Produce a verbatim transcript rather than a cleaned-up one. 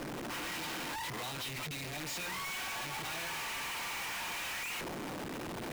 Roger, Henson, Empire.